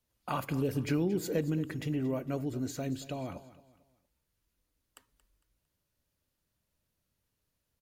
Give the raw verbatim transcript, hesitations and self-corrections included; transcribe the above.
After the death of Jules, Edmund continued to write novels in the same style.